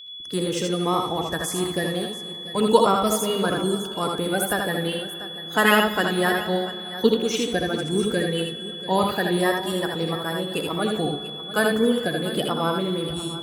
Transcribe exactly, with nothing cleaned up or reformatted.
کہ نشوونما اور تکثیر کرنے، ان کو آپس میں مربوط اور پیوستہ کرنے، خراب خلیات کو خودکشی پر مجبور کرنے اور خلیات کی نقل مکانی کے عمل کو کنٹرول کرنے کے عوامل میں بھی